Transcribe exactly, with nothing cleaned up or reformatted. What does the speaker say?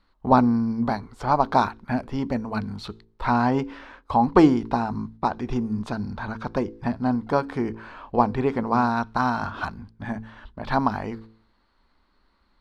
วันแบ่งสภาพอากาศนะฮะที่เป็นวันสุดท้ายของปีตามปฏิทินจันทรคตินะนั่นก็คือวันที่เรียกกันว่าต้าหันนะฮะแต่ถ้าหมาย